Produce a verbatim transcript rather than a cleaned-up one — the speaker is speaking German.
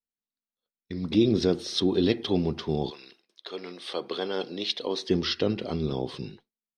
Im Gegensatz zu Elektromotoren können Verbrenner nicht aus dem Stand anlaufen.